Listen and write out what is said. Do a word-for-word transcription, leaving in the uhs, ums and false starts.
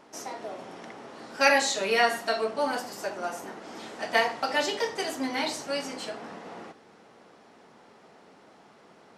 Садок. Хорошо, я с тобой полностью согласна. Так, покажи, как ты разминаешь свой язычок.